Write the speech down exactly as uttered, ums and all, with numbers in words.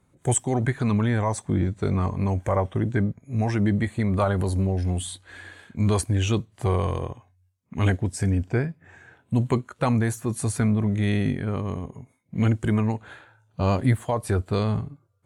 по-скоро биха намалили разходите на, на операторите. Може би биха им дали възможност да снижат а, леко цените, но пък там действат съвсем други... А, нали, примерно, а, инфлацията